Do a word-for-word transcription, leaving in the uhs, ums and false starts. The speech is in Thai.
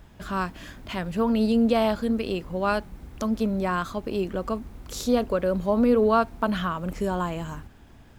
ค่ะแถมช่วงนี้ยิ่งแย่ขึ้นไปอีกเพราะว่าต้องกินยาเข้าไปอีกแล้วก็เครียดกว่าเดิมเพราะไม่รู้ว่าปัญหามันคืออะไรอะค่ะ